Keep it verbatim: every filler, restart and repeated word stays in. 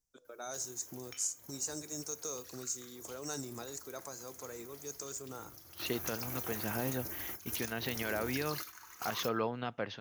brazos, como muy sangriento todo, como si fuera un animal el que hubiera pasado por ahí, volvió todo eso nada. Sí, todo el mundo pensaba eso, y que una señora vio a solo una persona